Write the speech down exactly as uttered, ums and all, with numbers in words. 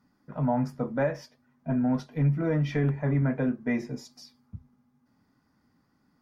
amongst the best and most influential heavy metal bassists.